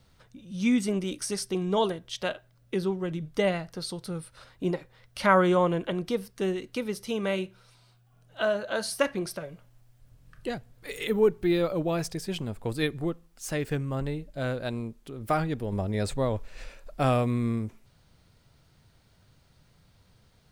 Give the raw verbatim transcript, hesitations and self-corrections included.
using the existing knowledge that is already there to sort of, you know, carry on and, and give the give his team a, a a stepping stone. Yeah, it would be a, a wise decision, of course. It would save him money uh, and valuable money as well. Um,